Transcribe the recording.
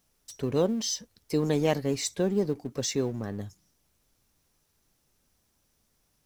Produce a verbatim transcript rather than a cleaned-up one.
Els turons té una llarga història d'ocupació humana.